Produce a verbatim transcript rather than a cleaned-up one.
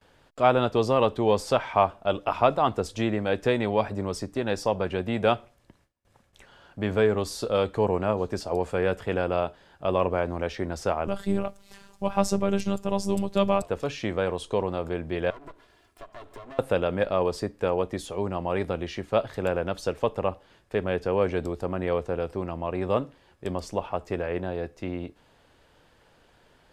أعلنت وزارة الصحة الأحد عن تسجيل مئتين وواحد وستين إصابة جديدة بفيروس كورونا وتسع وفيات خلال الأربع والعشرين ساعة الأخيرة. وحسب لجنة رصد ومتابعة تفشي فيروس كورونا في البلاد فقد تمثل مئة وستة وتسعين مريضا للشفاء خلال نفس الفترة، فيما يتواجد ثمانية وثلاثين مريضا بمصلحة العناية